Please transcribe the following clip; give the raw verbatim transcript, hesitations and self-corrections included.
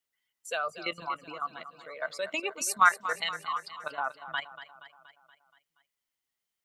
So he didn't want to be on Michael's radar. So I think it was smart for him not to put up Mike.